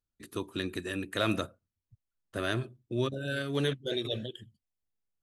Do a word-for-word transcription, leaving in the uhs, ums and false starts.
تيك توك، لينكد ان، الكلام ده. تمام و... ونبدا نظبط.